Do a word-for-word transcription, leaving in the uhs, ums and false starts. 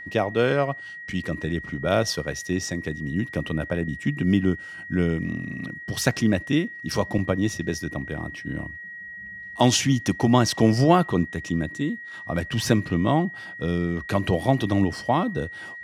un quart d'heure, puis quand elle est plus basse, rester cinq à dix minutes quand on n'a pas l'habitude. Mais le, le, pour s'acclimater, il faut accompagner ces baisses de température. Ensuite, comment est-ce qu'on voit qu'on est acclimaté ? Ah ben, tout simplement, euh, quand on rentre dans l'eau froide,